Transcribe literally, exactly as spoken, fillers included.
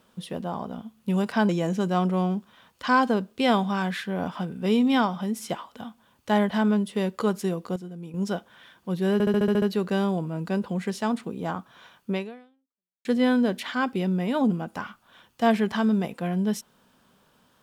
学到的，你会看的颜色当中，它的变化是很微妙很小的，但是它们却各自有各自的名字。我觉得就跟我们跟同事相处一样，每个人之间的差别没有那么大，但是他们每个人的